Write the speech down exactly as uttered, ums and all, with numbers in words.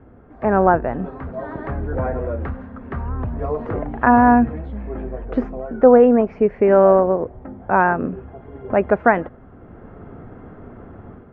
and eleven. Uh, just the way he makes you feel um, like a friend.